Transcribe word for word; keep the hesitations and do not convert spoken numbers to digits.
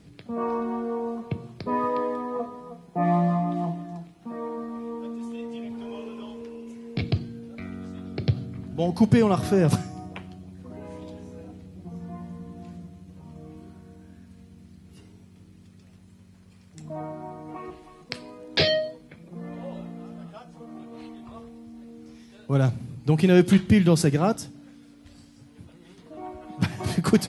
Bon, coupé, on la refait après. Voilà. Donc il n'avait plus de piles dans sa gratte. Écoute.